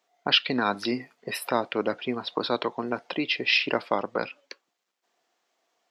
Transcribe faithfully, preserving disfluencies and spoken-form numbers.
Ashkenazy è stato dapprima sposato con l'attrice Shira Farber.